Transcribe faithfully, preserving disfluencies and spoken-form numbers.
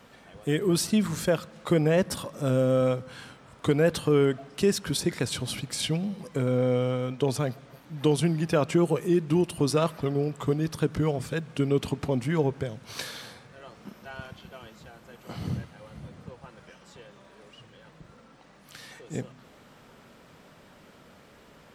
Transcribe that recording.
Et aussi vous faire connaître, euh, connaître euh, qu'est-ce que c'est que la science-fiction euh, dans, un, dans une littérature et d'autres arts que l'on connaît très peu en fait de notre point de vue européen. Et